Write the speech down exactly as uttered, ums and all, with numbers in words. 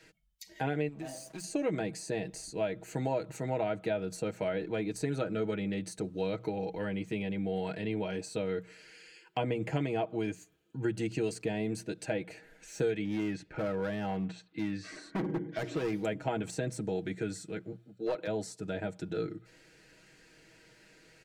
And I mean, this this sort of makes sense. Like from what from what I've gathered so far, like it seems like nobody needs to work or or anything anymore anyway. So, I mean, coming up with ridiculous games that take thirty years per round is actually like kind of sensible, because like what else do they have to do?